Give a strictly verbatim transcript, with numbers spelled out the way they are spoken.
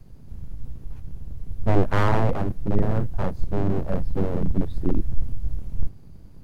When I am here, I'll see as soon as you see.